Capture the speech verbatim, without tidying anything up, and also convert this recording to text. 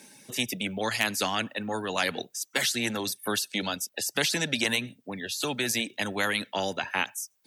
to be more hands-on and more reliable, especially in those first few months, especially in the beginning when you're so busy and wearing all the hats.